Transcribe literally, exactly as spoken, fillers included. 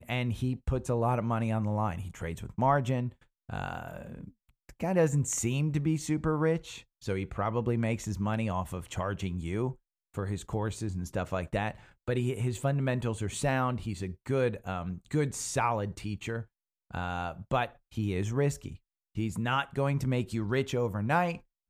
and he puts a lot of money on the line. He trades with margin. Uh, the guy doesn't seem to be super rich, so he probably makes his money off of charging you for his courses and stuff like that. But he, his fundamentals are sound. He's a good, um, good, solid teacher. Uh, but he is risky. He's not going to make you rich overnight.